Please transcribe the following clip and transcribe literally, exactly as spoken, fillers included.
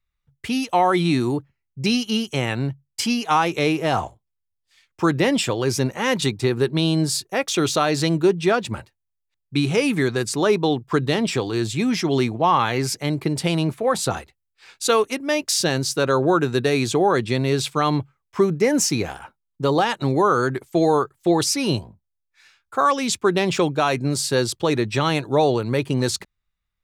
P R U D E N T I A L. Prudential is an adjective that means exercising good judgment. Behavior that's labeled prudential is usually wise and containing foresight, so it makes sense that our word of the day's origin is from prudentia, the Latin word for foreseeing. Carly's prudential guidance has played a giant role in making this